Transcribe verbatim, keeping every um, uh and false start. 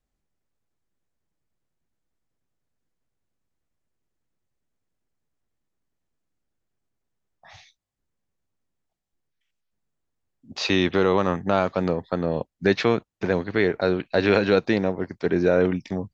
Sí, pero bueno, nada, cuando, cuando, de hecho, te tengo que pedir ayu- ayuda yo a ti, ¿no? Porque tú eres ya de último.